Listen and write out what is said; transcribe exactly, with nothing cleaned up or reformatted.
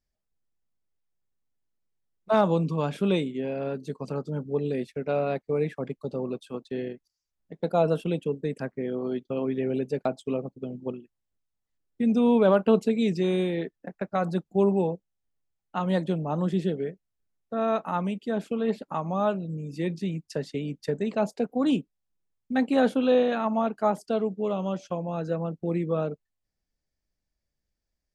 না বন্ধু, আসলেই আহ, যে কথাটা তুমি বললে সেটা একেবারেই সঠিক কথা বলেছো যে একটা কাজ আসলে চলতেই থাকে, ওই তো ওই লেভেলের যে কাজগুলোর কথা তুমি বললে। কিন্তু ব্যাপারটা হচ্ছে কি যে একটা কাজ যে করব আমি একজন মানুষ হিসেবে, তা আমি কি আসলে আমার নিজের যে ইচ্ছা সেই ইচ্ছাতেই কাজটা করি, নাকি আসলে আমার কাজটার উপর আমার সমাজ, আমার পরিবার